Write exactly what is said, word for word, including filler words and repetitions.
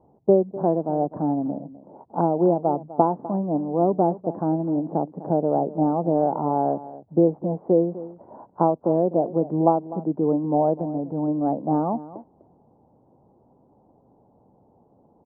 big part of our economy. Uh, we have a bustling and robust economy in South Dakota right now. There are businesses out there that would love to be doing more than they're doing right now.